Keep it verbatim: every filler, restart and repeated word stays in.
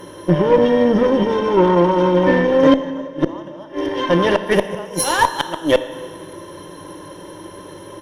Hình như là